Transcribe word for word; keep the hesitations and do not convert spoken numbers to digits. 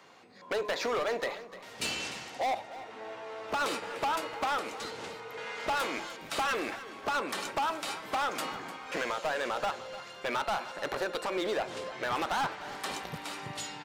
Vente, chulo, vente. ¡Oh! ¡Pam, pam, pam! ¡Pam, pam, pam, pam, pam! Que me mata, eh, me mata. Me mata. El por ciento está en mi vida. Me va a matar.